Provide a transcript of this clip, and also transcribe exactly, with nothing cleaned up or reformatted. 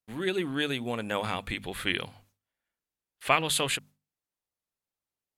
Really, really want to know how people feel. Follow social